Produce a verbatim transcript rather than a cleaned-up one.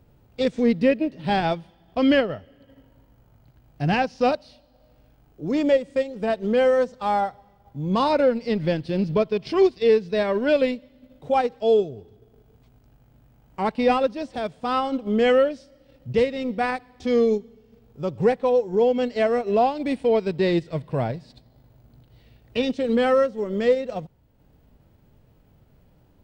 if we didn't have a mirror. And as such, we may think that mirrors are modern inventions, but the truth is they are really quite old. Archaeologists have found mirrors dating back to the Greco-Roman era, long before the days of Christ. Ancient mirrors were made of